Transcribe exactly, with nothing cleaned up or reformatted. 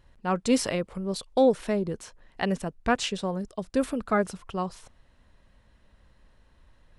Now this apron was all faded, and it had patches on it of different kinds of cloth.